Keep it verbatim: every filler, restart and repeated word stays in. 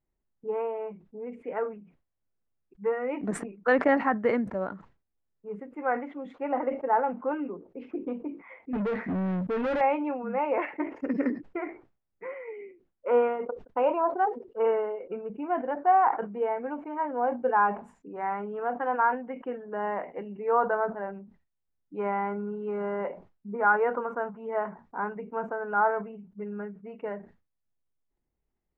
ياه نفسي قوي. ده أنا بس نفسي. هتفضلي كده لحد امتى بقى؟ يا ستي ما عنديش مشكلة، هلف العالم كله. ده مم. ده نور عيني ومنايا. آه، طب تخيلي مثلا آه، ان في مدرسة بيعملوا فيها المواد بالعكس، يعني مثلا عندك ال- الرياضة مثلا، يعني آه، بيعيطوا مثلا فيها، عندك مثلا العربي بالمزيكا.